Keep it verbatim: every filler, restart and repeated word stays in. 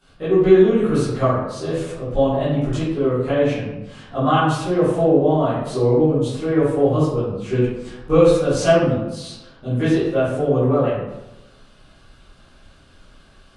It would be a ludicrous occurrence if, upon any particular occasion, a man's three or four wives or a woman's three or four husbands should burst their cerements and visit their former dwelling.